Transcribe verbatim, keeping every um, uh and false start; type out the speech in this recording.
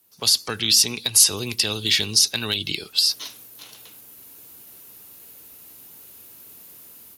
was producing and selling televisions and radios.